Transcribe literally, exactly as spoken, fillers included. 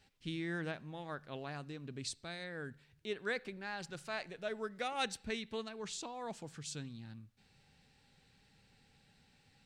Here, that mark allowed them to be spared. It recognized the fact that they were God's people and they were sorrowful for sin.